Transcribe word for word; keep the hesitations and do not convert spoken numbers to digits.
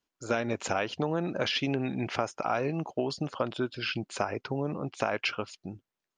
Seine Zeichnungen erschienen in fast allen großen französischen Zeitungen und Zeitschriften.